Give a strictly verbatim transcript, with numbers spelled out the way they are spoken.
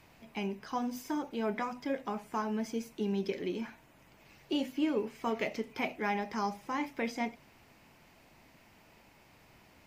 and consult your doctor or pharmacist immediately. If you forget to take Rhinathiol five percent